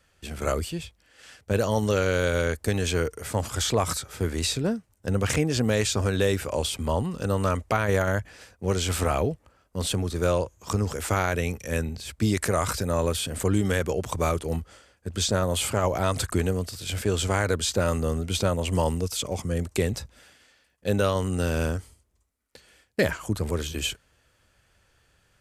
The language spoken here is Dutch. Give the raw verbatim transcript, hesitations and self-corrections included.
en vrouwtjes. Bij de andere kunnen ze van geslacht verwisselen. En dan beginnen ze meestal hun leven als man. En dan na een paar jaar worden ze vrouw. Want ze moeten wel genoeg ervaring en spierkracht en alles en volume hebben opgebouwd om het bestaan als vrouw aan te kunnen. Want dat is een veel zwaarder bestaan dan het bestaan als man. Dat is algemeen bekend. En dan, uh, ja goed, dan worden ze dus